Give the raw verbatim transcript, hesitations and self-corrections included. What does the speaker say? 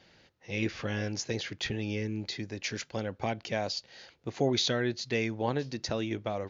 Hey friends, thanks for tuning in to the Church Planter Podcast. Before we started today, wanted to tell you about a